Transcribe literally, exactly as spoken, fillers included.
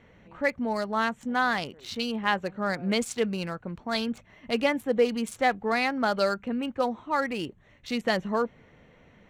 Crickmore last night. She has a current misdemeanor complaint against the baby's step-grandmother, Kimiko Hardy. She says her